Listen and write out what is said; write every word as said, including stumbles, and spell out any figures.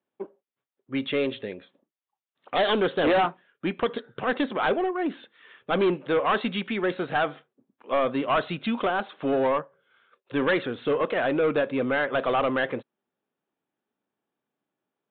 we change things. I understand. Yeah. We, we part- participate. I want to race. I mean, the R C G P races have uh, the R C two class for the racers. So, okay, I know that the Ameri- like a lot of Americans